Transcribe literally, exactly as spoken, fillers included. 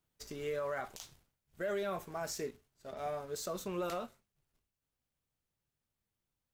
T L rapper, very own from my city. So uh, let's show some love.